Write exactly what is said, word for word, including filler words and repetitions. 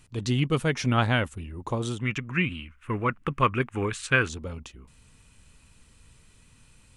The deep affection I have for you causes me to grieve for what the public voice says about you.